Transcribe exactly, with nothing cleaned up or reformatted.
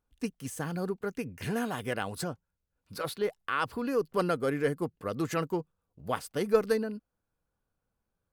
ती किसानहरूप्रति घृणा लागेर आउँछ जसले आफूले उत्पन्न गरिरहेको प्रदूषणको वास्तै गर्दैनन्।